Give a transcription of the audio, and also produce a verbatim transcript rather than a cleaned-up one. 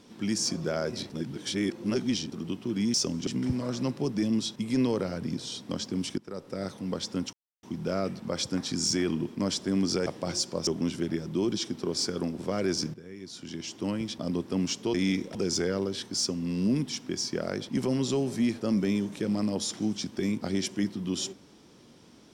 Simplicidade no registro do turismo, nós não podemos ignorar isso. Nós temos que tratar com bastante cuidado, bastante zelo. Nós temos a participação de alguns vereadores que trouxeram várias ideias, sugestões, anotamos todas elas, que são muito especiais, e vamos ouvir também o que a Manaus Cult tem a respeito dos